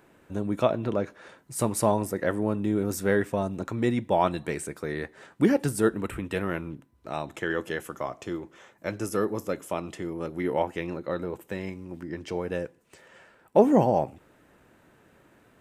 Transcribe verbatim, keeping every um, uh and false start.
And then we got into like some songs like everyone knew. It was very fun. The committee bonded basically. We had dessert in between dinner and um, karaoke. I forgot too. And dessert was like fun too. Like we were all getting like our little thing. We enjoyed it. Overall,